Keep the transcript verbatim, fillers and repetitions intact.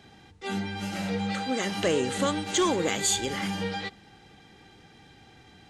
突然北风骤然袭来，